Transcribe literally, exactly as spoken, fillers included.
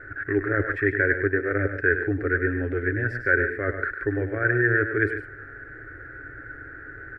lucra cu cei care cu adevărat cumpără vin moldovenesc, care fac promovare corespunzătoare.